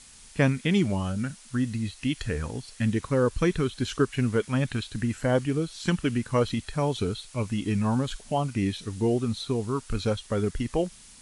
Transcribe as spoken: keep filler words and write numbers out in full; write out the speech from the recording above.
Can anyone read these details and declare Plato's description of Atlantis to be fabulous simply because he tells us of the enormous quantities of gold and silver possessed by the people?